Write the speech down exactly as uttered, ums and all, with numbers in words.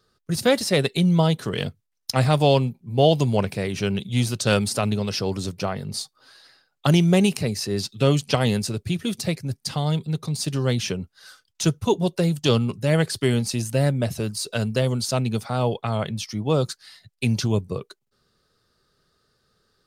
But it's fair to say that in my career, I have on more than one occasion used the term standing on the shoulders of giants. And in many cases, those giants are the people who've taken the time and the consideration to put what they've done, their experiences, their methods, and their understanding of how our industry works into a book.